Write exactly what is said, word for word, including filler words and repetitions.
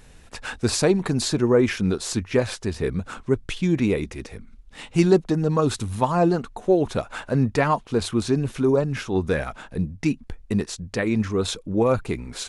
The same consideration that suggested him repudiated him. He lived in the most violent quarter, and doubtless was influential there, and deep in its dangerous workings.